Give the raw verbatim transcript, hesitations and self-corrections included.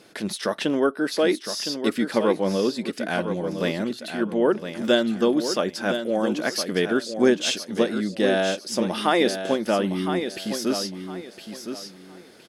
construction worker sites. Construction worker if you cover sites. up one of those, you get to add more land to your board. Then those sites have orange excavators, which let you get some of the highest point value pieces.